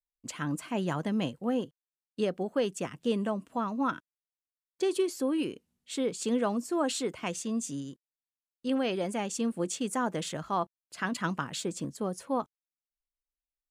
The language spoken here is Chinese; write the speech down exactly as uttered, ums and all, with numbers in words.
尝菜肴的美味，也不会假见弄破碗。这句俗语是形容做事太心急，因为人在心浮气躁的时候，常常把事情做错。